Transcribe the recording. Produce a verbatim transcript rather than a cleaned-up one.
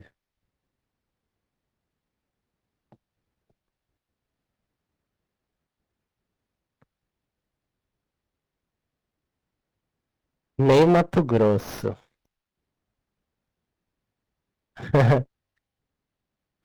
Nem Mato Grosso.